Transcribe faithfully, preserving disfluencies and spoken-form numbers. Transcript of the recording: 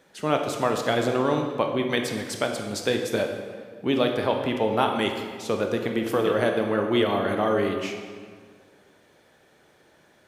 So we're not the smartest guys in the room, but we've made some expensive mistakes that we'd like to help people not make so that they can be further ahead than where we are at our age.